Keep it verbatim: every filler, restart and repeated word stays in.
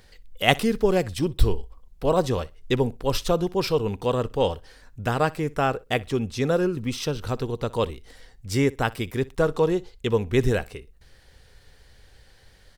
একের পর এক যুদ্ধ, পরাজয় এবং পশ্চাদপসরণ করার পর, দারাকে তার একজন জেনারেল বিশ্বাসঘাতকতা করে, যে তাকে গ্রেপ্তার করে এবং বেঁধে রাখে।